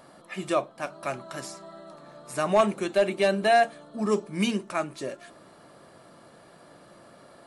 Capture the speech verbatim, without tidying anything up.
hijob taqqan qiz. Zamon ko'targanda urib ming qamchi.